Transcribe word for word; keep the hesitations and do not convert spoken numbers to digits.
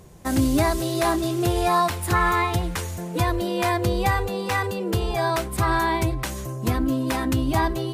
Yummy, yummy, yummy meal time. Yummy, yummy, yummy, yummy meal time. Yummy, yummy, yummy.